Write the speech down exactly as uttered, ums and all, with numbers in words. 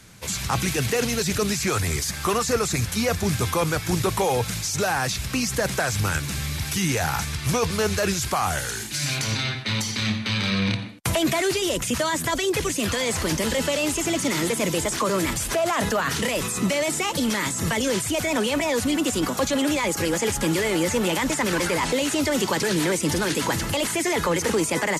Aplican términos y condiciones. Conócelos en kia punto com punto co slash pista Tasman. Kia, movement that inspires. En Carulla y Éxito, hasta veinte por ciento de descuento en referencias seleccionadas de cervezas Corona, Stella Artois, Reds, B B C y más. Válido el siete de noviembre de dos mil veinticinco. ocho mil unidades. Prohíbas el expendio de bebidas embriagantes a menores de edad. Ley ciento veinticuatro de mil novecientos noventa y cuatro. El exceso de alcohol es perjudicial para la salud.